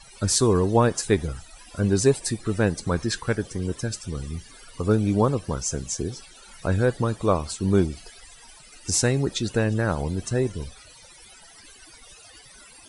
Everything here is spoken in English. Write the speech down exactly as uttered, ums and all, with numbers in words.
I saw a white figure, and as if to prevent my discrediting the testimony of only one of my senses, I heard my glass removed, the same which is there now on the table.